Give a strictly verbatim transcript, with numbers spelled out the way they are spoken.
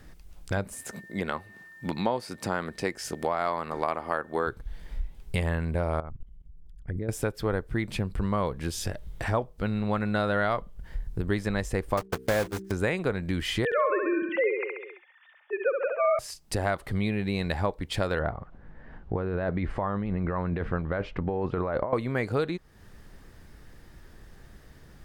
That's, you know, but most of the time it takes a while and a lot of hard work. And uh, I guess that's what I preach and promote, just helping one another out. The reason I say fuck the feds is because they ain't going to do shit. To have community and to help each other out. Whether that be farming and growing different vegetables, or like, oh, you make hoodies?